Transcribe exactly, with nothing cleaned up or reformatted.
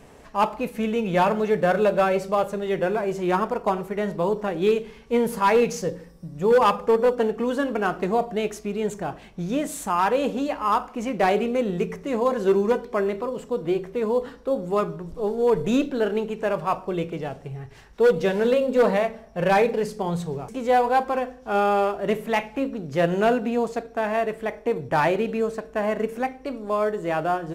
आपकी फीलिंग, यार मुझे डर लगा, इस बात से मुझे डर लगा, इसे यहाँ पर कॉन्फिडेंस बहुत था। ये इनसाइट्स जो आप टोटल कंक्लूजन बनाते हो अपने एक्सपीरियंस का, ये सारे ही आप किसी डायरी में लिखते हो और ज़रूरत पड़ने पर उसको देखते हो, तो वो, वो डीप लर्निंग की तरफ आपको लेके जाते हैं। तो जर्नलिंग जो है राइट रिस्पॉन्स होगा। इसकी जगह पर रिफ्लेक्टिव जर्नल भी हो सकता है, रिफ्लेक्टिव डायरी भी हो सकता है। रिफ्लेक्टिव वर्ड ज़्यादा